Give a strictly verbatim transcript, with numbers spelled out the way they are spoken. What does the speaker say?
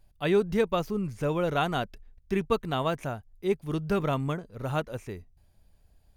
अयोध्येपासून जवळ रानात त्रिपक नावाचा एक वृद्ध ब्राह्मण रहात असे.